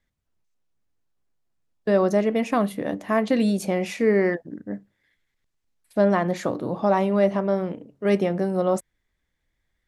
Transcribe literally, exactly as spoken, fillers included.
对，我在这边上学，它这里以前是芬兰的首都，后来因为他们瑞典跟俄罗斯。